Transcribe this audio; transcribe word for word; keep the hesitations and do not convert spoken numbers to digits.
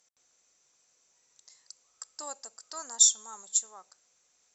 кто то кто наша мама чувак